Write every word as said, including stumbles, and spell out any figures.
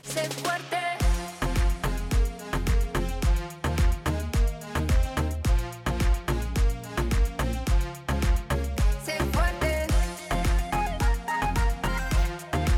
Sé fuerte.